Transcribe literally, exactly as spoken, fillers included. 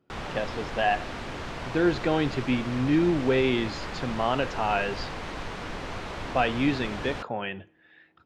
was that there's going to be new ways to monetize by using Bitcoin.